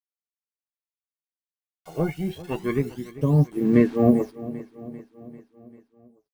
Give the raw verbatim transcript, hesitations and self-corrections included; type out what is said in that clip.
Registre de l'existence d'une maison.